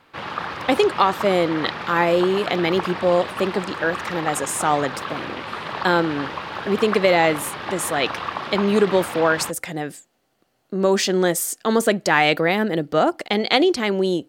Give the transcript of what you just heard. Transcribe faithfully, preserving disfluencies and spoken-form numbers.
I think often I and many people think of the earth kind of as a solid thing. Um, we think of it as this like immutable force, this kind of motionless, almost like diagram in a book. And anytime we